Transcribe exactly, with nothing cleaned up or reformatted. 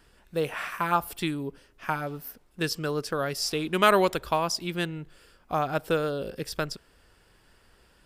They have to have this militarized state, no matter what the cost, even uh, at the expense of